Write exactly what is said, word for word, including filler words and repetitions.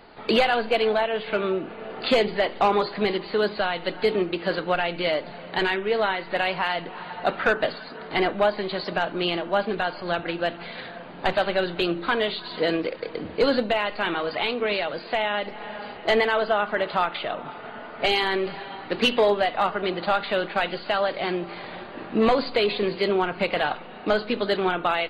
Yet I was getting letters from kids that almost committed suicide but didn't because of what I did. And I realized that I had a purpose, and it wasn't just about me, and it wasn't about celebrity, but I felt like I was being punished, and it was a bad time. I was angry, I was sad, and then I was offered a talk show. And the people that offered me the talk show tried to sell it, and most stations didn't want to pick it up. Most people didn't want to buy it.